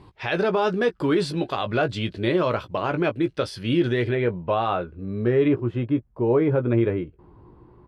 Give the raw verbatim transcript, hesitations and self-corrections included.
حیدرآباد میں کوئز مقابلہ جیتنے اور اخبار میں اپنی تصویر دیکھنے کے بعد میری خوشی کی کوئی حد نہیں رہی۔